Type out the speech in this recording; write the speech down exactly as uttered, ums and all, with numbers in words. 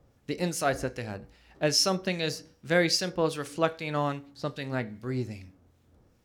the insights that they had, as something as very simple as reflecting on something like breathing.